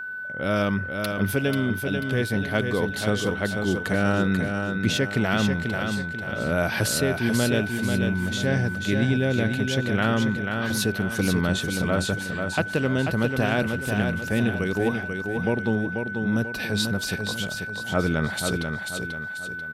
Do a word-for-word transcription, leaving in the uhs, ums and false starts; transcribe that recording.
الفيلم البيسنج حقه أو التسلسل حقه كان بشكل عام حسيت بملل في مشاهد قليلة، لكن بشكل عام حسيت الفيلم ماشي بسلاسة. حتى لما أنت ما أنت عارف الفيلم فين يبغى يروح برضو ما تحس نفسك. هذا اللي أنا حسيت.